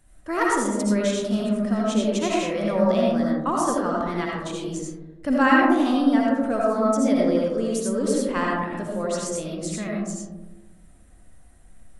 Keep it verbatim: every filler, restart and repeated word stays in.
Perhaps its inspiration came from cone-shaped Cheshire in Old England, also called pineapple cheese, combined with the hanging up of provolones in Italy that leaves the looser pattern of the four sustaining strings.